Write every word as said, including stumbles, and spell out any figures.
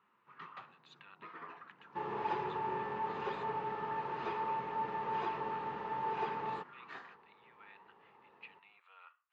Speaking at the U N in Geneva.